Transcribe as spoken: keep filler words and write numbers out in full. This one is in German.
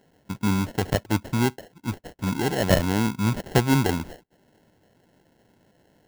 Mit der Fakultät ist die Erderwärmung nicht verwunderlich.